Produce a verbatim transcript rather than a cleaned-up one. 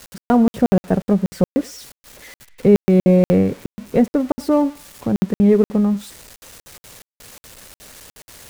gustaba mucho retar profesores. Eh, esto pasó cuando tenía yo creo unos